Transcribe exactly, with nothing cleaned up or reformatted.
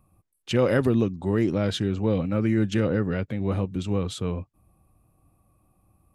Gerald Everett looked great last year as well. Another year of Gerald Everett, I think, will help as well. So